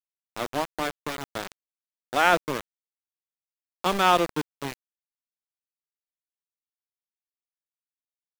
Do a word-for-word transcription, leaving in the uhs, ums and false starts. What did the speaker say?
I want my friend back. Lazarus, come out of the tomb.